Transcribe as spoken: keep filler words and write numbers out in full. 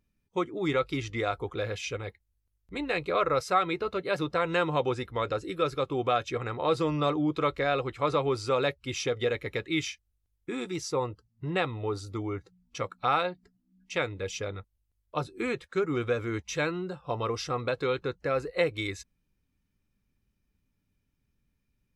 hogy újra kisdiákok lehessenek. Mindenki arra számított, hogy ezután nem habozik majd az igazgató bácsi, hanem azonnal útra kell, hogy hazahozza a legkisebb gyerekeket is. Ő viszont nem mozdult, csak állt csendesen. Az őt körülvevő csend hamarosan betöltötte az egész